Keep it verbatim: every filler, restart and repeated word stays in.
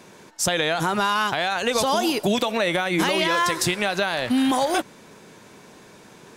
犀利啦，係嘛？係啊，呢個古董嚟㗎，遇到有值錢㗎，真係。唔好。